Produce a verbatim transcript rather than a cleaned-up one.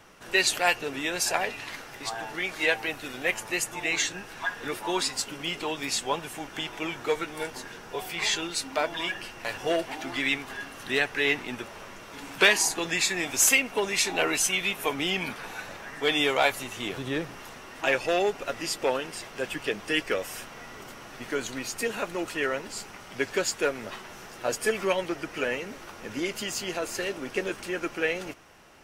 Test flight on the other side is to bring the airplane to the next destination, and of course it's to meet all these wonderful people, government officials, public. I hope to give him the airplane in the best condition, in the same condition I received it from him when he arrived it here. Did you? I hope at this point that you can take off, because we still have no clearance. The custom has still grounded the plane, and the A T C has said we cannot clear the plane.